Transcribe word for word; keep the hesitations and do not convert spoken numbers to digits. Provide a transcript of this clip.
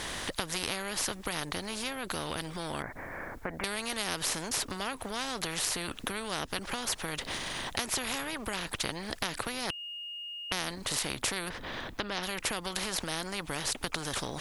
of the heiress of Brandon a year ago and more. But during an absence, Mark Wilder's suit grew up and prospered, and Sir Harry Bracton acquiesced. And, to say truth, the matter troubled his manly breast but little.